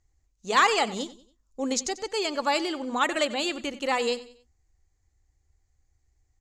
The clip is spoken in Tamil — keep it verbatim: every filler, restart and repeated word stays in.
யாரையா நீ? உன் இஷ்டத்துக்கு எங்க வயலில் உன் மாடுகளை மேய விட்டிருக்கிறாயே.